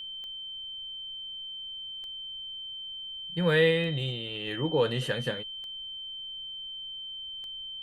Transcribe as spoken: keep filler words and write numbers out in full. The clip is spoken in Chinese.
因为你如果你想想。